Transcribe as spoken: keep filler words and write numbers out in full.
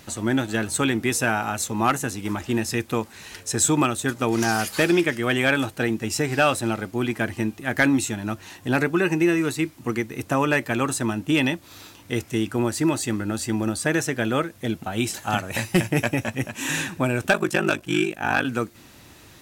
Más o menos ya el sol empieza a asomarse, así que imagínense, esto se suma, ¿no es cierto?, a una térmica que va a llegar a los treinta y seis grados en la República Argentina, acá en Misiones, ¿no? En la República Argentina digo sí, porque esta ola de calor se mantiene. Este, y como decimos siempre, ¿no? Si en Buenos Aires hace calor, el país arde. Bueno, lo está escuchando aquí al doctor